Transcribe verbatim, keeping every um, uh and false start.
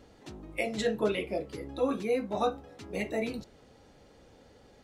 engine को लेकर के, तो ये बहुत बेहतरीन